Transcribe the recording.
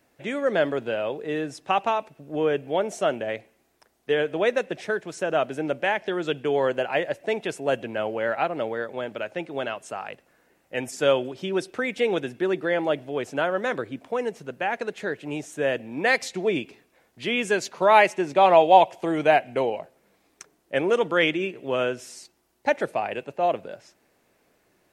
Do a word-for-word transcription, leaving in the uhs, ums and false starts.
I do remember, though, is Pop-Pop would, one Sunday, there, the way that the church was set up is in the back there was a door that I, I think just led to nowhere. I don't know where it went, but I think it went outside. And so he was preaching with his Billy Graham-like voice, and I remember he pointed to the back of the church and he said, "Next week, Jesus Christ is going to walk through that door." And little Brady was petrified at the thought of this.